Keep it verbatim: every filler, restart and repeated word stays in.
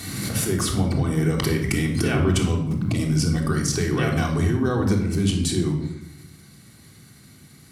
six one point eight update. The game, the yeah. original game is in a great state right yeah. now. But here we are with the Division two.